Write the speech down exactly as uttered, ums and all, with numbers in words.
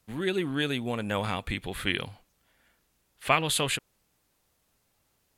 really, really want to know how people feel, follow social